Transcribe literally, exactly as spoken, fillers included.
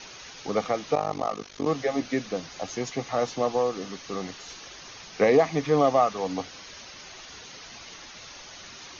ودخلتها مع دكتور جامد جدا اسسني في حاجه اسمها باور الكترونكس، ريحني فيما بعد والله.